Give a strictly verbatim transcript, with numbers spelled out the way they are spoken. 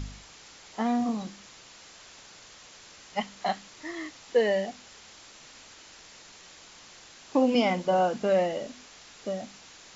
嗯，对，负面的，对对。